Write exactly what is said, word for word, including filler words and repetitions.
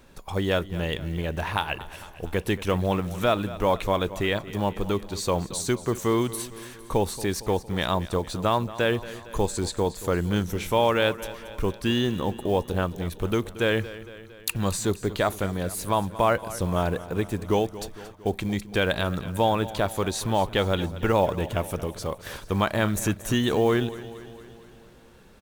har hjälpt mig med det här. Och jag tycker de håller väldigt bra kvalitet. De har produkter som Superfoods, kosttillskott med antioxidanter, kosttillskott för immunförsvaret, protein och återhämtningsprodukter. De har superkaffe med svampar som är riktigt gott och nyttigare än vanligt kaffe, och det smakar väldigt bra det kaffet också. De har M C T oil